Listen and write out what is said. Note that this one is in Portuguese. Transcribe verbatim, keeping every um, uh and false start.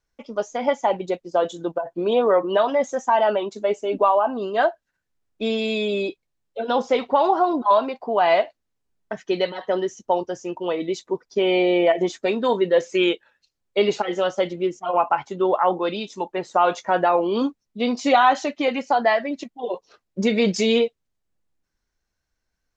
que você recebe de episódio do Black Mirror não necessariamente vai ser igual à minha. E eu não sei o quão randômico é. Eu fiquei debatendo esse ponto assim com eles, porque a gente ficou em dúvida se eles faziam essa divisão a partir do algoritmo pessoal de cada um. A gente acha que eles só devem, tipo, dividir